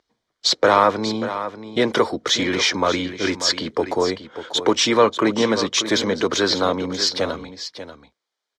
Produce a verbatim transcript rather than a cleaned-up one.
Správný, jen trochu příliš malý lidský pokoj spočíval klidně mezi čtyřmi dobře známými stěnami.